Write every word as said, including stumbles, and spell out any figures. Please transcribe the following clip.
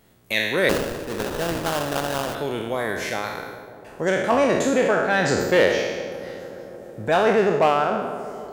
and rig with a ten pound nylon coated wire shocker. We're going to come into two different kinds of fish. Belly to the bottom,